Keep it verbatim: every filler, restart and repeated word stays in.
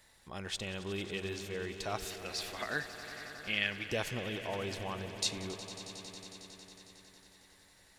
Understandably, it is very tough thus far, and we definitely always wanted to